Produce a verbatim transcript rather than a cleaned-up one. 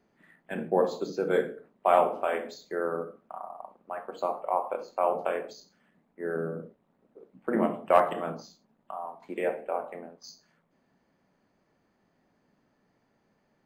And for specific file types, your uh, Microsoft Office file types, your pretty much documents, uh, P D F documents,